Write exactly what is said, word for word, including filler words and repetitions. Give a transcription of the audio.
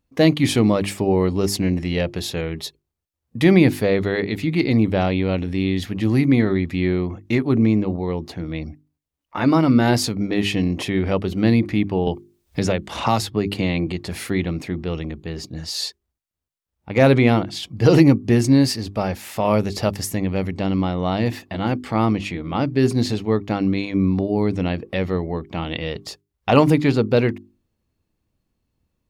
Thank you so much for listening to the episodes. Do me a favor, if you get any value out of these, would you leave me a review? It would mean the world to me. I'm on a massive mission to help as many people as I possibly can get to freedom through building a business. I gotta be honest, building a business is by far the toughest thing I've ever done in my life, and I promise you, my business has worked on me more than I've ever worked on it. I don't think there's a better